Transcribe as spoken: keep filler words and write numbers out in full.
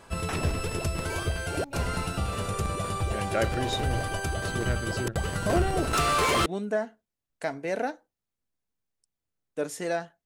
Gonna die pretty soon. Let's see what happens here. Oh no! Segunda, Canberra. Tercera,